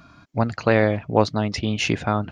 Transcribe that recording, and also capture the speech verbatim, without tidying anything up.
When Claire was nineteen she found